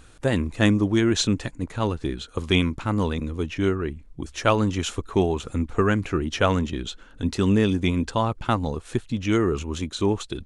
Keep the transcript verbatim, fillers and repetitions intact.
Then came the wearisome technicalities of the impanelling of a jury, with challenges for cause and peremptory challenges, until nearly the entire panel of fifty jurors was exhausted.